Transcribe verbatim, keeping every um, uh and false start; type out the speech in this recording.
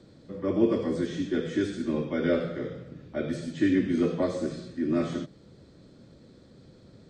Работа по защите общественного порядка, обеспечению безопасности наших